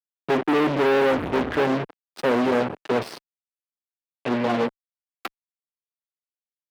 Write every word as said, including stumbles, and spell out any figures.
He played the role of veteran soldier Jesse Elway.